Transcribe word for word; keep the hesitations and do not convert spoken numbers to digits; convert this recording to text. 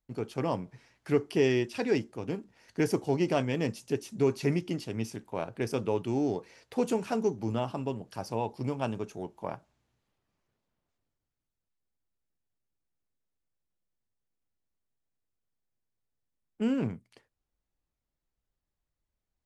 것처럼 그렇게 차려 있거든. 그래서 거기 가면은 진짜 지- 너 재밌긴 재밌을 거야. 그래서 너도 토종 한국 문화 한번 가서 구경하는 거 좋을 거야. 음,